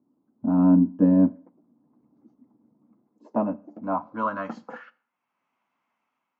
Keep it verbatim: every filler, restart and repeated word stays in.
and uh, stunning. No, really nice.